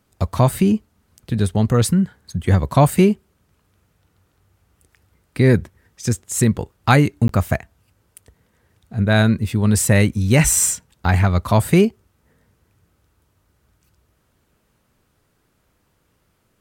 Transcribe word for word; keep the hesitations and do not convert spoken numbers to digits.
a coffee to just one person. So do you have a coffee? Good. It's just simple. Hay un café. And then if you want to say, yes, I have a coffee.